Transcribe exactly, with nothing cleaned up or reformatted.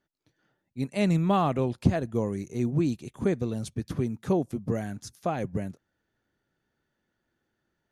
In any model category, a weak equivalence between Kofi brand, Firebrand